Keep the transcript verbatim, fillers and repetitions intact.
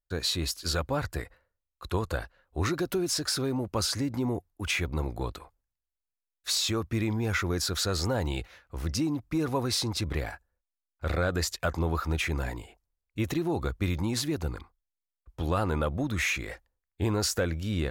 сесть за парты, кто-то уже готовится к своему последнему учебному году. Все перемешивается в сознании в день первого сентября. Радость от новых начинаний и тревога перед неизведанным, планы на будущее и ностальгия